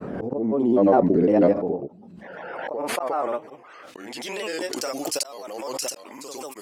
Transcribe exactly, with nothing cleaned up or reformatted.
Ni hapo mbele hapo. Kwa mfano, wengine utakuta wanaona mtoto